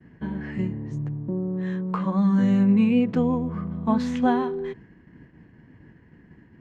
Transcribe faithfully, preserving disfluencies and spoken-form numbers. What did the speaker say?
захист, коли мій дух ослаб.